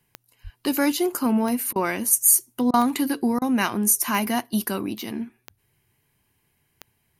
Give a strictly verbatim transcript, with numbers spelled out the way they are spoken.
The virgin Komoy forests belong to the Ural Mountains taiga ecoregion.